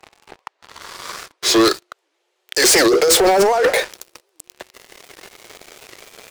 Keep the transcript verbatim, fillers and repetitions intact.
See, you see what this one is like?